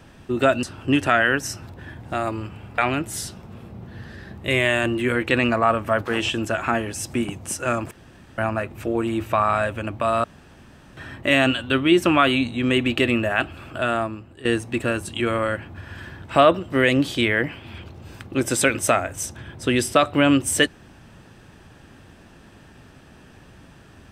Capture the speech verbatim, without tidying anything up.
We've gotten new tires, um, balance, and you're getting a lot of vibrations at higher speeds, um, around like forty-five and above. And the reason why you, you may be getting that um, is because your hub ring here is a certain size. So your stock rim sits